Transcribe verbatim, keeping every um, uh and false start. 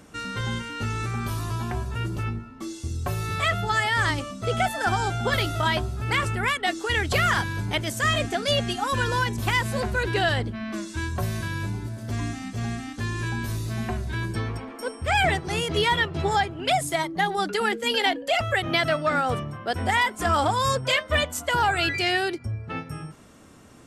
F Y I, because of the whole pudding fight, Master Etna quit her job and decided to leave the Overlord's castle for good. Apparently, the unemployed Miss Etna will do her thing in a different netherworld. But that's a whole different story, dude.